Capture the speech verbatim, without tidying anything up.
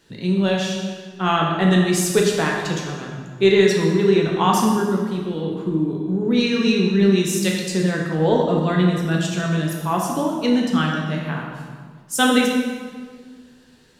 English, um, and then we switch back to German. It is really an awesome group of people who really, really stick to their goal of learning as much German as possible in the time that they have. Some of these